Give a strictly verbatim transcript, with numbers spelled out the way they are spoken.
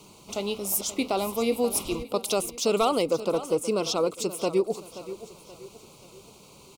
z szpitalem wojewódzkim. Podczas przerwanej we wtorek sesji marszałek przedstawił uchwałę.